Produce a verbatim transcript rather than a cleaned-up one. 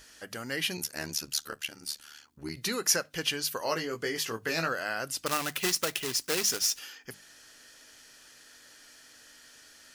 donations and subscriptions. We do accept pitches for audio-based or banner ads, but on a case-by-case basis. If